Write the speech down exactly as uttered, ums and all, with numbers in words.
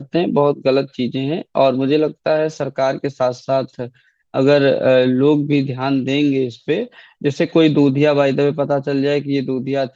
करते हैं बहुत गलत चीजें हैं। और मुझे लगता है सरकार के साथ साथ अगर अ, लोग भी ध्यान देंगे इस पे, जैसे कोई दूधिया बाय द वे पता चल जाए कि ये दूधिया